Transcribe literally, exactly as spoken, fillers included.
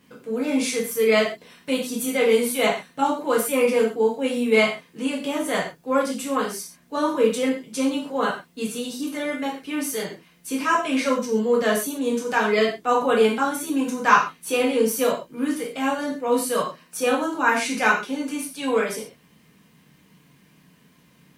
不认识此人。被提及的人选包括现任国会议员 Leah Gazan、Gord Jones、关慧珍 Jenny Cohen 以及 Heather McPherson。其他备受瞩目的新民主党人包括联邦新民主党前领袖 Ruth Ellen Brosso、前温华市长 Kennedy Stewart。